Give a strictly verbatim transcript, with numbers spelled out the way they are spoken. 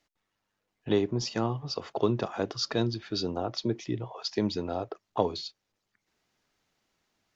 Lebensjahres aufgrund der Altersgrenze für Senatsmitglieder aus dem Senat aus.